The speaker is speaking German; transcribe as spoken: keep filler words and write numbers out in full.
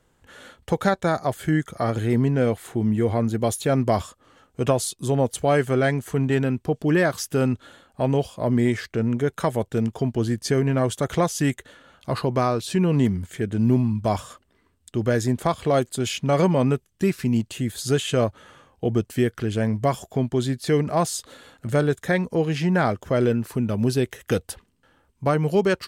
Toccata a Fugue a Ré mineur vum Johann Sebastian Bach, et ass sonner Zweifel eng vun denen populärsten an noch am meeschten gecoverten Kompositionen aus der Klassik a scho bal synonym fir den Numm Bach. Dobei sinn Fachleit sech nach ëmmer net definitiv sicher, ob et wirklich eng Bach-Komposition ass, well et keng Originalquellen vun der Musik gëtt. Beim Robert